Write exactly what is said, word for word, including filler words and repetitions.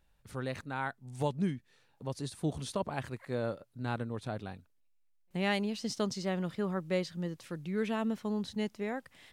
verlegd naar wat nu? Wat is de volgende stap eigenlijk uh, na de Noord-Zuidlijn? Nou ja, in eerste instantie zijn we nog heel hard bezig met het verduurzamen van ons netwerk.